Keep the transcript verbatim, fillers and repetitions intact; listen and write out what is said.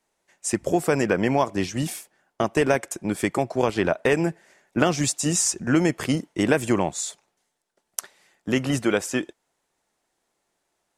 C'est profaner la mémoire des Juifs. Un tel acte ne fait qu'encourager la haine, l'injustice, le mépris et la violence. L'église de la C...